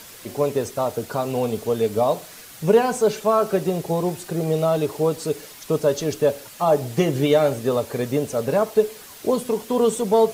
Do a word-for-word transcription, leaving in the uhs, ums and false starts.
contestată canonico-legal, vrea să-și facă din corupți, criminali, hoți și toți aceștia devianți de la credința dreaptă o structură subalternă.